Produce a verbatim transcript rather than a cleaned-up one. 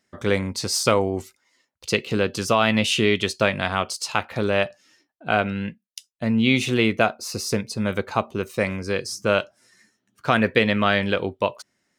struggling to solve a particular design issue, just don't know how to tackle it. Um, and usually that's a symptom of a couple of things. It's that I've kind of been in my own little box